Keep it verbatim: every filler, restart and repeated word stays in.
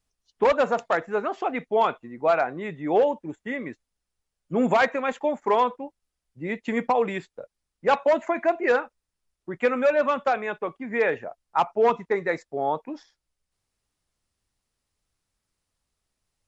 todas as partidas, não só de Ponte, de Guarani, de outros times, não vai ter mais confronto de time paulista. E a Ponte foi campeã, porque no meu levantamento aqui, veja, a Ponte tem dez pontos,